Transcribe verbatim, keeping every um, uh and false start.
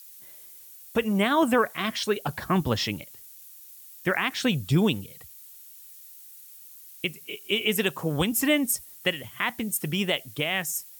But now they're actually accomplishing it. They're actually doing it. It, it. Is it a coincidence that it happens to be that gas